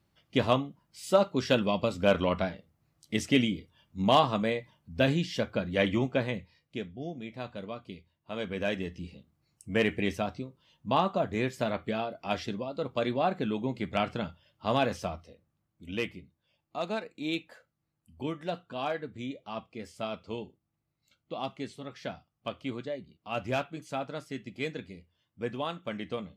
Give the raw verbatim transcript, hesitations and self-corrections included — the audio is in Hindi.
कि हम सकुशल वापस घर लौट आए। इसके लिए मां हमें दही शक्कर या यूं कहें कि मुंह मीठा करवा के हमें विदाई देती है। मेरे प्रिय साथियों, मां का ढेर सारा प्यार, आशीर्वाद और परिवार के लोगों की प्रार्थना हमारे साथ है। लेकिन अगर एक गुड लक कार्ड भी आपके साथ हो तो आपकी सुरक्षा पक्की हो जाएगी। आध्यात्मिक साधना सिद्धि केंद्र के विद्वान पंडितों ने